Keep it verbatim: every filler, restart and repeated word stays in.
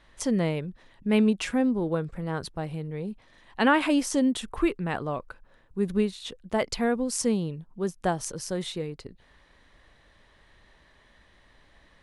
The name made me tremble when pronounced by Henry, and I hastened to quit Matlock, with which that terrible scene was thus associated.